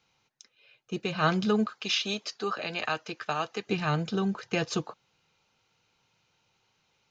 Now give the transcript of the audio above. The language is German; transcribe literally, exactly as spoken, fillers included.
Die Behandlung geschieht durch eine adäquate Behandlung der zugrunde